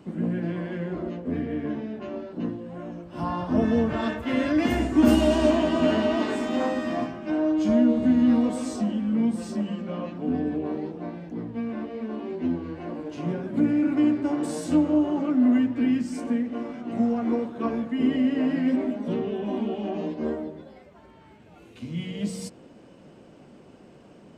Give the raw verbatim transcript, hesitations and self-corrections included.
Ahora que lejos lluvioso ilucinador, y al verde tan solo y triste cual hoja al viento, quise